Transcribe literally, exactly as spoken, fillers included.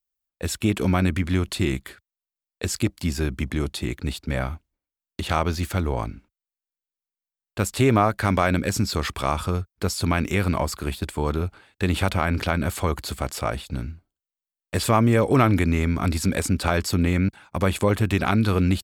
Es geht um eine Bibliothek. Es gibt diese Bibliothek nicht mehr. Ich habe sie verloren. Das Thema kam bei einem Essen zur Sprache, das zu meinen Ehren ausgerichtet wurde, denn ich hatte einen kleinen Erfolg zu verzeichnen. Es war mir unangenehm, an diesem Essen teilzunehmen, aber ich wollte den anderen nicht